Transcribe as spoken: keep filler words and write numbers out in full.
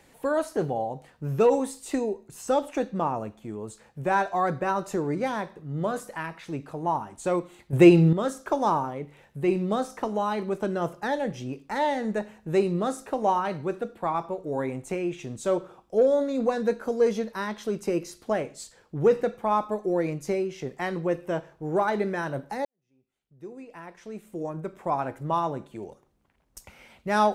First of all, those two substrate molecules that are about to react must actually collide. So they must collide, they must collide with enough energy, and they must collide with the proper orientation. So only when the collision actually takes place with the proper orientation and with the right amount of energy do we actually form the product molecule. Now,